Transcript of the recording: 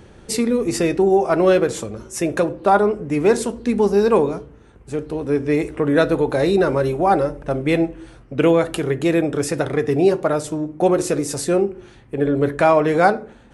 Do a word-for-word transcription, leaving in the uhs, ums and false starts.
Y se detuvo a nueve personas. Se incautaron diversos tipos de drogas, ¿cierto? Desde clorhidrato de cocaína, marihuana, también drogas que requieren recetas retenidas para su comercialización en el mercado legal.